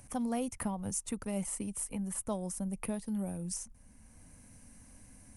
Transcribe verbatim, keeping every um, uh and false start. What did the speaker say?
Some latecomers took their seats in the stalls and the curtain rose.